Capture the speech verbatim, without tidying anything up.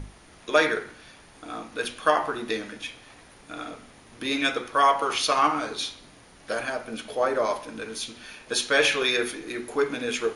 later. Uh, that's property damage. Uh, being of the proper size, that happens quite often. That it's, especially if equipment is replaced.